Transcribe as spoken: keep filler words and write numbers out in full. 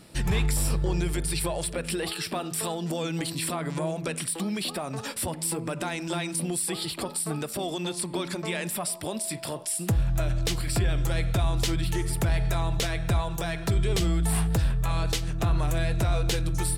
Nix, ohne Witz, ich war aufs Battle echt gespannt. Frauen wollen mich nicht, frage, warum bettelst du mich dann? Fotze, bei deinen Lines muss ich ich kotzen. In der Vorrunde zu Gold kann dir ein Fass Bronze trotzen. Äh, du kriegst hier einen Breakdown, für dich geht es back down, back down, back to the roots. Arch, I'm a head out, denn du bist